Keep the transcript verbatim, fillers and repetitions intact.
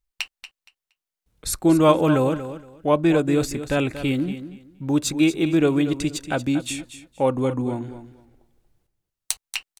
Skundwa olor, wabiro dhi osiptal kiny, buchgi ibiro winj tich abich, odwa duong'.